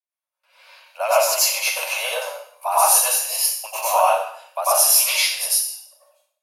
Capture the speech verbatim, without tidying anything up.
Lassen Sie mich erklären, was es ist und vor allem, was es nicht ist.